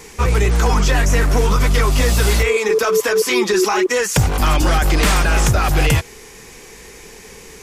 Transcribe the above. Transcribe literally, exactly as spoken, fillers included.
But it Kojak's and prolific, yo, kids every day in a dubstep scene just like this. I'm rocking it, not stopping it.